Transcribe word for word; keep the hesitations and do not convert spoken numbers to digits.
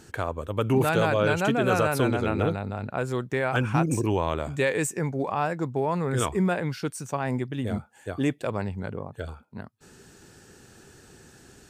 gekapert, aber durfte, nein, nein, aber nein, steht nein, in der nein, Satzung nein, drin. Nein, nein, ne? nein, nein, nein. Also der Ein hat, Budenbrualer. Der ist im Brual geboren und genau. ist immer im Schützenverein geblieben, ja, ja. lebt aber nicht mehr dort. Ja. Ja.